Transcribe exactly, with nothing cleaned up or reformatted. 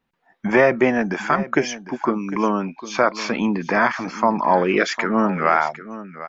Wêr binne de famkesboeken bleaun sa't se yn de dagen fan alear skriuwen waarden?